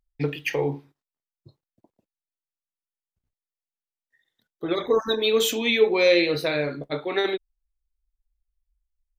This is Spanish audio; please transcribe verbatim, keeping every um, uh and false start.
Qué show. Pues va con un amigo suyo, güey. O sea, va con un amigo.